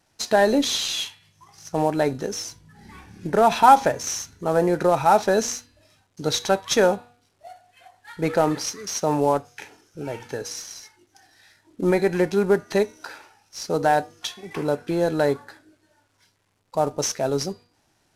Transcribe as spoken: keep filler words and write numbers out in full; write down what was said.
stylish, somewhat like this. Draw half S. Now when you draw half S, the structure becomes somewhat like this. Make it little bit thick so that it will appear like corpus callosum.